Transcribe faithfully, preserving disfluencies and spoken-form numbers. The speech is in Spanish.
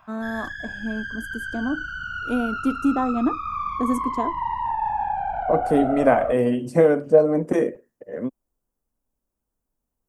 Ah, eh, ¿cómo es que se llama? Eh, Dirty Diana. ¿Lo has escuchado? Ok, mira, eh, yo realmente